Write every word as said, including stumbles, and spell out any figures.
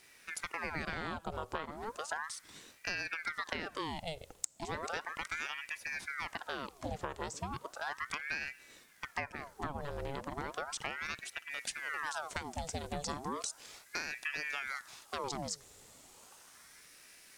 Como parentes, d'alguna manera permanents que els infantils eren els adults i a més a més